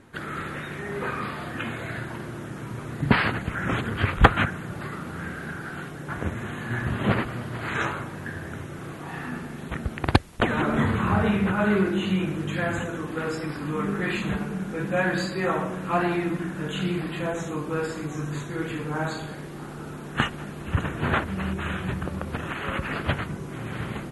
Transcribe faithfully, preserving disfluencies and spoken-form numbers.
How do you, how do you achieve the transcendental blessings of Lord Krishna? But better still, how do you achieve the transcendental blessings of the spiritual master?